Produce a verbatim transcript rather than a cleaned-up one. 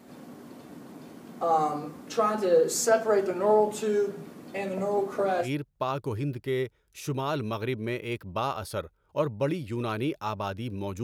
um, trying to separate the neural tube and the neural crest. पाक व हिंद के शुमाल मगरिब में एक बाअसर और बड़ी यूनानी आबादी मौजूद